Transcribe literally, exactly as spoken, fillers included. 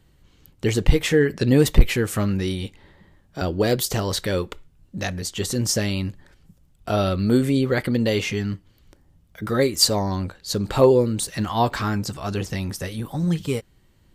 There's a picture, the newest picture from the uh, Webb's telescope that is just insane. A movie recommendation, a great song, some poems, and all kinds of other things that you only get